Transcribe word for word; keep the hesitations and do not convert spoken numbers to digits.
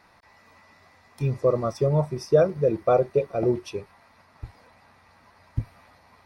Información oficial del Parque Aluche